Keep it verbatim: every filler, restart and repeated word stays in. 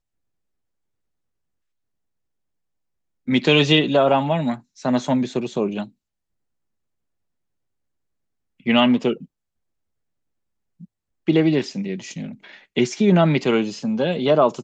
Mitolojiyle aran var mı? Sana son bir soru soracağım. Yunan mito bilebilirsin diye düşünüyorum. Eski Yunan mitolojisinde yeraltı